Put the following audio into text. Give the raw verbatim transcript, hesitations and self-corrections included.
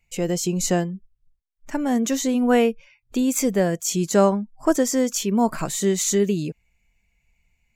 学的新生，他们就是因为第一次的期中或者是期末考试失利，